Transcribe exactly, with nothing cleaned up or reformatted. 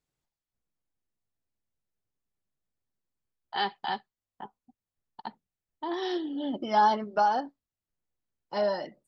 Yani ben, evet.